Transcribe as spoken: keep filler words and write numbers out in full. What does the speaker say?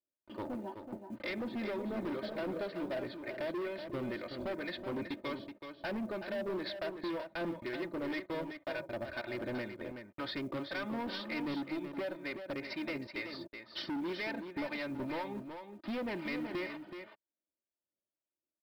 Hemos ido a uno de los tantos lugares precarios donde los jóvenes políticos han encontrado un espacio amplio y económico para trabajar libremente. Nos encontramos en el búnker de Presidentes. Su líder, Florian Dumont, tiene en mente